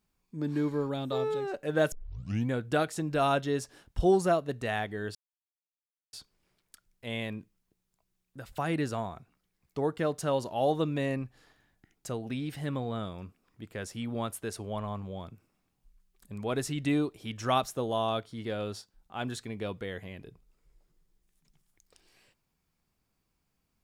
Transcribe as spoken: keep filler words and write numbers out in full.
maneuver around objects. And that's, you know, ducks and dodges, pulls out the daggers, and the fight is on. Thorkel tells all the men to leave him alone because he wants this one-on-one. And what does he do? He drops the log. He goes, I'm just going to go barehanded.